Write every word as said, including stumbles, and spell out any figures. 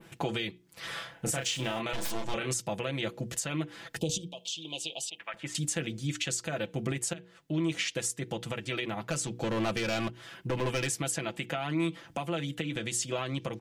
kovy. Začínáme rozhovorem s Pavlem Jakubcem, kteří patří mezi asi dva tisíce lidí v České republice, u nichž testy potvrdili nákazu koronavirem. Domluvili jsme se na tykání. Pavle, vítej ve vysílání programu